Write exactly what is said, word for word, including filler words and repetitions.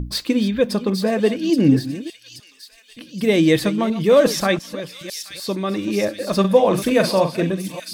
skrivet så att de väver in grejer så att man gör sidequests som man är, alltså valfria saker